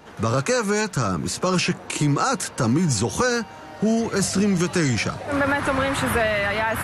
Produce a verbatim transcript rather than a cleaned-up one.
ברכבת המספר שכמעט תמיד זוכה הוא עשרים ותשע. הם באמת אומרים שזה היה